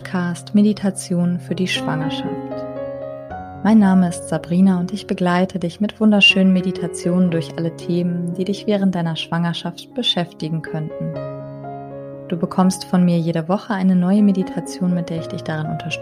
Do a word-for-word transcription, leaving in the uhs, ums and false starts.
Podcast Meditation für die Schwangerschaft. Mein Name ist Sabrina und ich begleite dich mit wunderschönen Meditationen durch alle Themen, die dich während deiner Schwangerschaft beschäftigen könnten. Du bekommst von mir jede Woche eine neue Meditation, mit der ich dich darin unterstütze,